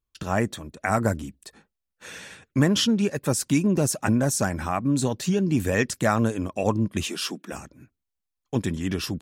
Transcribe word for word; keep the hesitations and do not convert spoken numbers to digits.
Streit und Ärger gibt. Menschen, die etwas gegen das Anderssein haben, sortieren die Welt gerne in ordentliche Schubladen. Und in jede Schublade